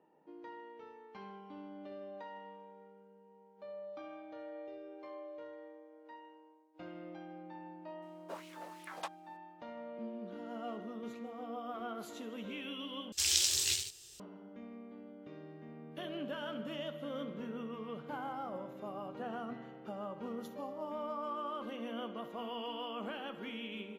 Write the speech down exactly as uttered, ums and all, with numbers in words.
Lost to you, and I never knew how far down I was falling before I reached